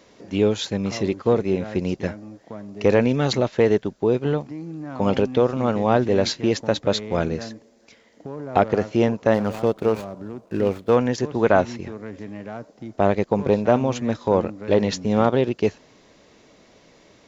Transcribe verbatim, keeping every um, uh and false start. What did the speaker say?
Dios de misericordia infinita, que reanimas la fe de tu pueblo con el retorno anual de las fiestas pascuales, acrecienta en nosotros los dones de tu gracia, para que comprendamos mejor la inestimable riqueza